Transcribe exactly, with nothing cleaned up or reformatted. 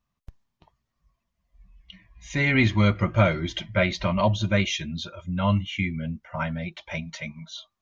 Theories were proposed based on observations of non-human primate paintings.